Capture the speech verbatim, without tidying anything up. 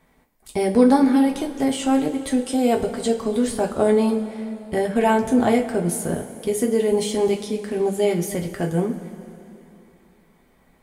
Buradan hareketle şöyle bir Türkiye'ye bakacak olursak, örneğin Hrant'ın ayakkabısı, Gezi direnişindeki kırmızı elbiseli kadın,